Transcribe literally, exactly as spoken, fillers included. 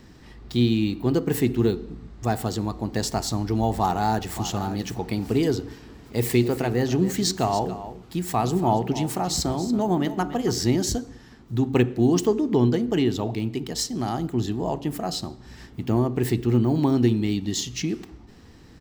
que quando a prefeitura vai fazer uma contestação de um alvará de funcionamento de qualquer empresa, é feito através de um fiscal que faz um auto de infração, normalmente na presença do preposto ou do dono da empresa. Alguém tem que assinar, inclusive, o auto de infração. Então, a prefeitura não manda e-mail desse tipo.